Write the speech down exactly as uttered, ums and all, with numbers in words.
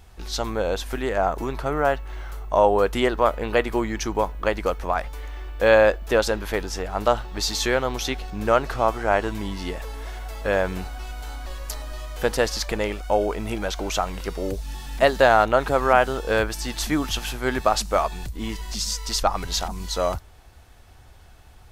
som øh, selvfølgelig er uden copyright, og øh, det hjælper en rigtig god YouTuber rigtig godt på vej. Øh, det er også anbefalet til andre, hvis I søger noget musik, non-copyrighted media. Øh, fantastisk kanal, og en hel masse gode sange, I kan bruge. Alt er non-copyrighted. Øh, hvis de er i tvivl, så selvfølgelig bare spørg dem. I, de, de svarer med det samme, så